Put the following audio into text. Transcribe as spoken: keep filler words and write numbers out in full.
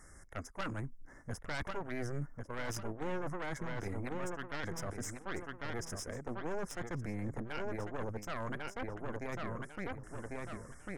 Consequently, as practical reason, or as the will of a rational being, it must regard itself as free. That is to say, the will of such a being cannot be a will of its own, except be a will of the idea of freedom.